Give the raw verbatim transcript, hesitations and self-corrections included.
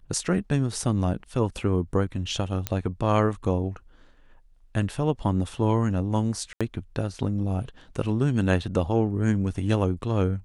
A straight beam of sunlight fell through a broken shutter like a bar of gold, and fell upon the floor in a long streak of dazzling light that illuminated the whole room with a yellow glow.